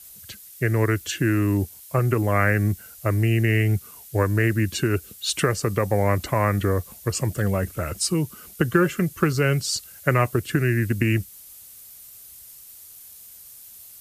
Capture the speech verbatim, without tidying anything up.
in order to underline a meaning or maybe to stress a double entendre or something like that. So the Gershwin presents an opportunity to be